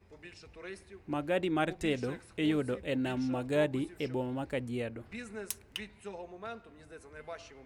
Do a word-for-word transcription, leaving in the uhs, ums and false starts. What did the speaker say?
Magadi mar tedo iyudo e nam Magadi e boma ma Kajiado.